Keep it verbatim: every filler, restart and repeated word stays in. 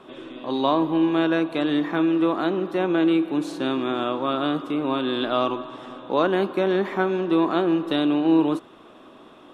اللهم لك الحمد أنت ملك السماوات والأرض، ولك الحمد أنت نور